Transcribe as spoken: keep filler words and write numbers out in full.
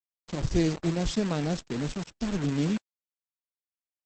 hace unas semanas que en esos Targunim